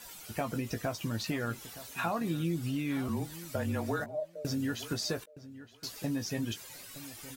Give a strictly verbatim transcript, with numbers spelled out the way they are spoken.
the company to customers here. How do you view, uh, you know, where in your specific in this industry?